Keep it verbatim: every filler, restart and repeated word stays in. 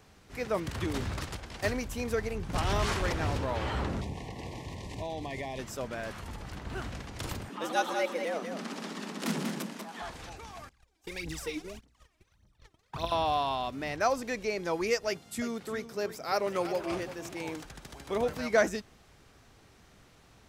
Look at them, dude. Enemy teams are getting bombed right now, bro. Oh my god, it's so bad. There's nothing they can do. Teammate just saved me. Oh man, that was a good game though. We hit like two, three clips. I don't know what we hit this game, but hopefully you guys did.